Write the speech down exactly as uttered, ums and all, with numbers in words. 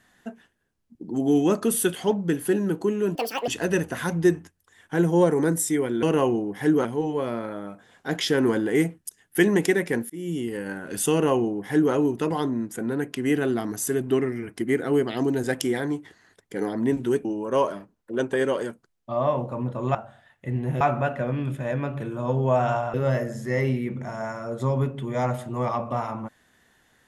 وجواه قصة حب. الفيلم كله انت مش مش قادر تحدد هل هو رومانسي ولا إثارة وحلوة، هو أكشن ولا إيه. فيلم كده كان فيه آه، إثارة وحلوة أوي. وطبعا الفنانة الكبيرة اللي مثلت دور كبير أوي مع منى زكي يعني، كانوا عاملين دويتو رائع. ولا أنت إيه رأيك؟ اه، وكان مطلع ان طلعك بقى كمان مفهمك اللي هو ازاي يبقى ظابط ويعرف ان هو يعبر عن